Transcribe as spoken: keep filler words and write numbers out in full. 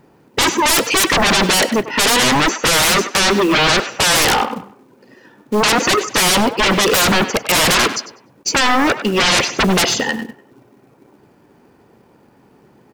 This may take a little bit depending on the size of your file. Once it's done, you'll be able to add it to your submission.